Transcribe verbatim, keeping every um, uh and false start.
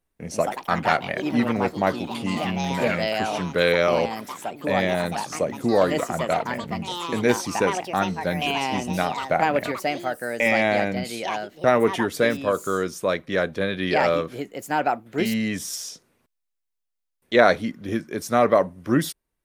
And he's like, I'm Batman. Even with Michael Keaton and Christian Bale. And it's like, who are you? I'm Batman. In this, he says, I'm Vengeance. He's not Batman. Kind of what you were saying, Parker, is like the identity of... Kind of what you were saying, Parker, is like the identity of... It's not about Bruce. He's... Yeah, he. It's not about Bruce